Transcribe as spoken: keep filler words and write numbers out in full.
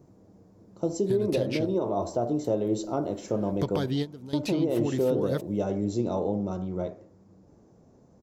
Considering that many of our starting salaries aren't astronomical, how can we ensure that we are using our own money right?